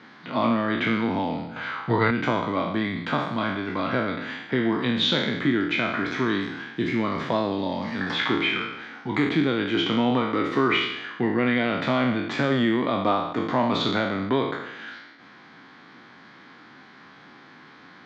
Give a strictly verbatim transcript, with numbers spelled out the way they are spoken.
on our eternal home. We're going to talk about being tough-minded about heaven. Hey, we're in Second Peter chapter three, if you want to follow along in the scripture. We'll get to that in just a moment, but first, we're running out of time to tell you about the Promise of Heaven book.